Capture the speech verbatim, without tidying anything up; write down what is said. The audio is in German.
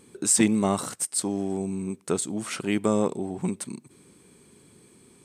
Sinn macht, zum das aufschreiben und